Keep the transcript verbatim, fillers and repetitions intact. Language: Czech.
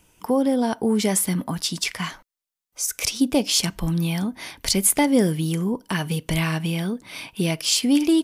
kulila úžasem očička. Skřítek šapoměl představil vílu a vyprávěl, jak švihlík